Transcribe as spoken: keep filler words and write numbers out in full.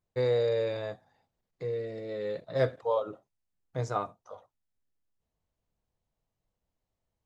e, e Apple, esatto.